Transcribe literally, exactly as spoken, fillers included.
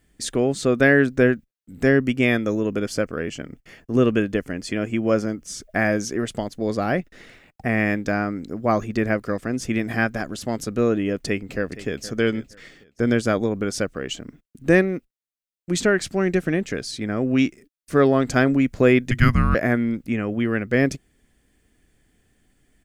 school. So there's there there began the little bit of separation, a little bit of difference. You know, he wasn't as irresponsible as I. And um, while he did have girlfriends, he didn't have that responsibility of taking care of a kid. So then, then there's that little bit of separation. Then we started exploring different interests. You know, we for a long time we played together, and you know we were in a band.